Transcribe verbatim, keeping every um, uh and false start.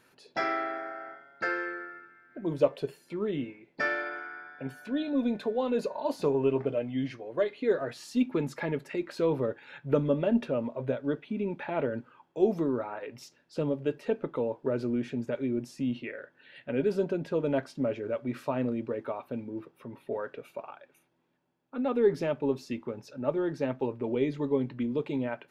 It moves up to three. And three moving to one is also a little bit unusual. Right here, our sequence kind of takes over. The momentum of that repeating pattern overrides some of the typical resolutions that we would see here. And it isn't until the next measure that we finally break off and move from four to five. Another example of sequence, another example of the ways we're going to be looking at